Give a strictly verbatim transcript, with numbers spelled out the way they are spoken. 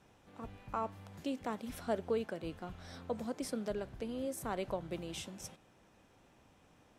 आप आपकी तारीफ़ हर कोई करेगा और बहुत ही सुंदर लगते हैं ये सारे कॉम्बिनेशंस।